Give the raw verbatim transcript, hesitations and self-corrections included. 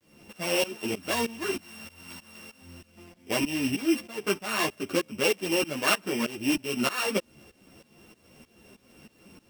corn in a bone grease. When you used paper towels to cook bacon in the microwave, you did not